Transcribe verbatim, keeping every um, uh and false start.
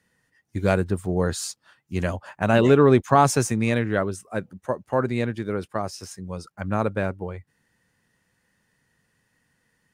you got a divorce, you know, and I literally processing the energy. I was I, part of the energy that I was processing was, I'm not a bad boy.